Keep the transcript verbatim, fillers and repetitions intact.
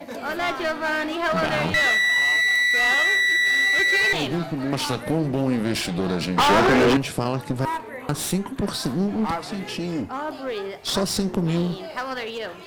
Hola, Giovanni. How old are you? twelve? What's your name? Mostra quão bom investidor a gente é quando a gente fala que vai a cinco por cento, um por cento. Só cinco mil. How old are you?